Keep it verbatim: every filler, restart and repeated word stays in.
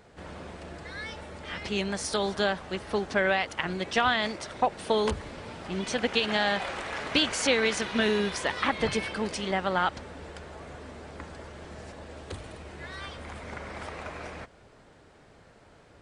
Happy in the Stalder with full pirouette, and the Giant hopful into the Ginger. Big series of moves that add the difficulty level up.